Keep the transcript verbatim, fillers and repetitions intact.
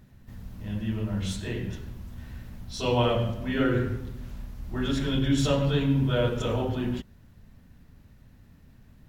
and even our state. So uh, we are, we're just going to do something that uh, hopefully